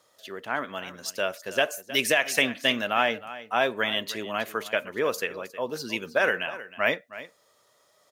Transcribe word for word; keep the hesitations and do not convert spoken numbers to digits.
your retirement money and this stuff, because that's the exact same thing that I I ran into when I first got into real estate. It was like, oh, this is even better now, right? Right.